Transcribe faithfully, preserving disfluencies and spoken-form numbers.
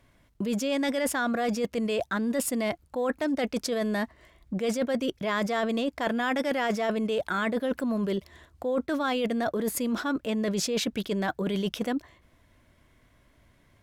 വിജയനഗര സാമ്രാജ്യത്തിന്റെ അന്തസ്സിന് കോട്ടം തട്ടിച്ചുവെന്ന് ഗജപതി രാജാവിനെ കർണാടക രാജാവിന്റെ ആടുകൾക്ക് മുമ്പിൽ കോട്ടുവായിടുന്ന ഒരു സിംഹം എന്ന് വിശേഷിപ്പിക്കുന്ന ഒരു ലിഖിതം